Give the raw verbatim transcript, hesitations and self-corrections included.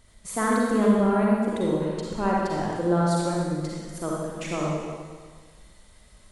The sound of the unbarring of the door had deprived her of the last remnant of self-control.